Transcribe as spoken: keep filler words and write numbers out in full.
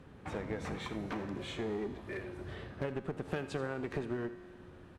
So I guess I shouldn't be in the shade. I had to put the fence around it because we were